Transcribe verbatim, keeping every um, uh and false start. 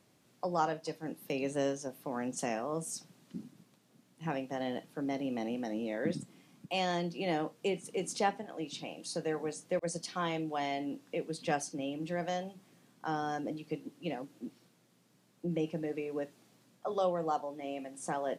a lot of different phases of foreign sales, having been in it for many, many, many years. And, you know, it's it's definitely changed. So there was there was a time when it was just name driven, um, and you could, you know, make a movie with a lower level name and sell it